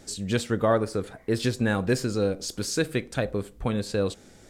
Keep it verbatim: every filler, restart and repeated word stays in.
just regardless of, it's just now, this is a specific type of point of sales.